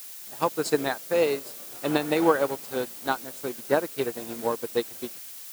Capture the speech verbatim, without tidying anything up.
help us in that phase, and then they were able to not necessarily be dedicated anymore, but they could be